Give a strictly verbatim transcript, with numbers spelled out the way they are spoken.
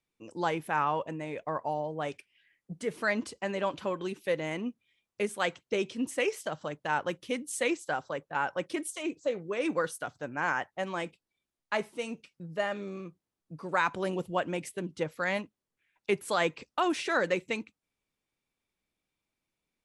life out and they are all like different and they don't totally fit in, is like they can say stuff like that. Like kids say stuff like that. Like kids say say way worse stuff than that. And like I think them grappling with what makes them different, it's like, oh sure, they think